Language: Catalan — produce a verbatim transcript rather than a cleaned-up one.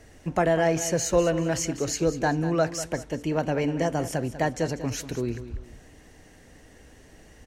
Compararà i se sol en una situació de nul·la expectativa de venda dels habitatges a construir.